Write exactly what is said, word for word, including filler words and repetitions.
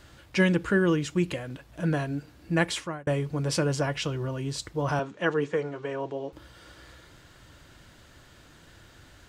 during the pre-release weekend, and then next Friday, when the set is actually released, we'll have everything available